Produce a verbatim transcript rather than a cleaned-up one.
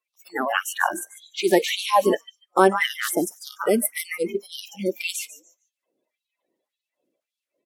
in her last house. She's like, she has an unmatched sense of confidence, and when people laugh in her face,